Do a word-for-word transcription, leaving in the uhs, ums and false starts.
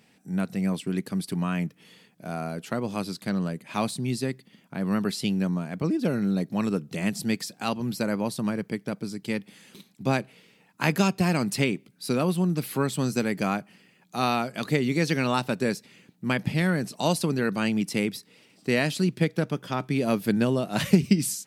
nothing else really comes to mind. Uh, Tribal House is kind of like house music. I remember seeing them. Uh, I believe they're in like one of the Dance Mix albums that I've also might have picked up as a kid. But I got that on tape. So that was one of the first ones that I got. Uh, okay, you guys are going to laugh at this. My parents, also when they were buying me tapes, they actually picked up a copy of Vanilla Ice.